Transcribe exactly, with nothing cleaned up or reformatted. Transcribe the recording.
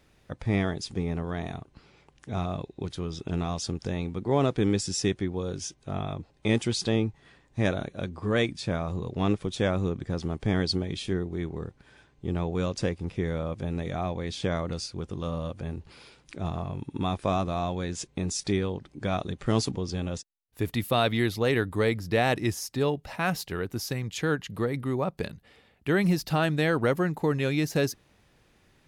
our parents being around, uh, which was an awesome thing. But growing up in Mississippi was uh, interesting. Had a, a great childhood, wonderful childhood, because my parents made sure we were, you know, well taken care of, and they always showered us with love. And um, my father always instilled godly principles in us. fifty-five years later, Greg's dad is still pastor at the same church Greg grew up in. During his time there, Reverend Cornelius has